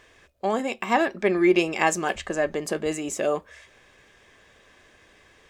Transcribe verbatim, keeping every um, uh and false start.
Only thing, I haven't been reading as much because I've been so busy, so